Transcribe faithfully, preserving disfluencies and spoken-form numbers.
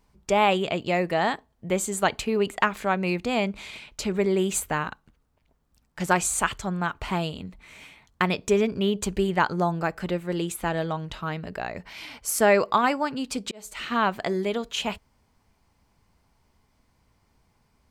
day at yoga, this is like two weeks after I moved in, to release that, because I sat on that pain. And it didn't need to be that long. I could have released that a long time ago. So I want you to just have a little check